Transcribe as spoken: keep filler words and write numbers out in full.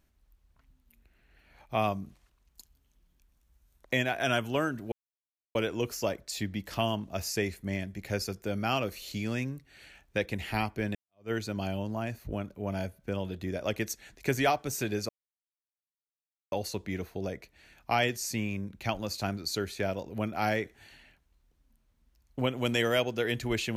Um, and and I've learned what, what it looks like to become a safe man because of the amount of healing that can happen in others in my own life when when I've been able to do that. Like it's because the opposite is also beautiful. Like I had seen countless times at Surf Seattle when I when when they were able, their intuition